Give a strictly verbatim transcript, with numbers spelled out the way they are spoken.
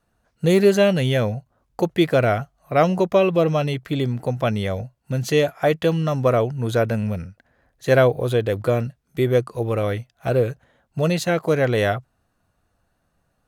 नै रोजा नै आव, क'प्पिकारा राम ग'पाल बार्मानि फिल्म कम्पानीआव मोनसे आइटम नम्बराव नुजादों मोन, जेराव अजय देवगन, विवेक ओबेरय आरो मनीषा क'इरालाया फाव खालामदों मोन।